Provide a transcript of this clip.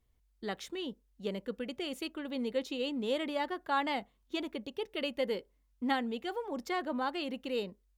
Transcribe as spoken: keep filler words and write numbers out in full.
லக்ஷ்மி, எனக்கு பிடித்த இசைக்குழுவின் நிகழ்ச்சியை நேரடியாகக் காண எனக்கு டிக்கெட் கிடைத்தது. நான் மிகவும் உற்சாகமாக இருக்கிறேன்.